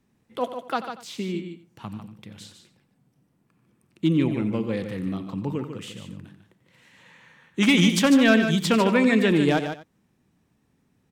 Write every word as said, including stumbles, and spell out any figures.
똑같이 반복되었습니다. 인육을 먹어야 될 만큼 먹을 것이 없는, 이게 이천 년, 이천오백 년 전의 이야기,